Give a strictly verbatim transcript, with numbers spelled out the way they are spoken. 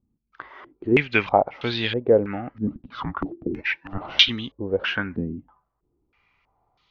Griff devra choisir également une option que chimie ou version day.